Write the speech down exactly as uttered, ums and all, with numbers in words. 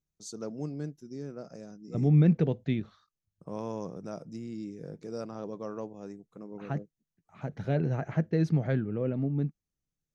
بس ليمون منت دي لا يعني. ليمون منت بطيخ. اه لا دي كده انا هبقى اجربها، دي ممكن ابقى اجربها. حتى تخيل حتى اسمه حلو، اللي هو ليمون منت